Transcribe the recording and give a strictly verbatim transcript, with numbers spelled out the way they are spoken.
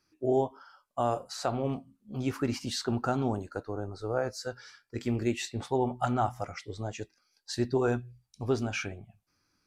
о, о самом евхаристическом каноне, который называется таким греческим словом «анафора», что значит «святое возношение».